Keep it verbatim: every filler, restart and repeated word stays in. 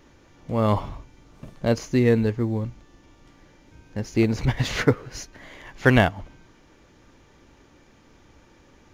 Well, that's the end, everyone. That's the end of Smash Bros. For now.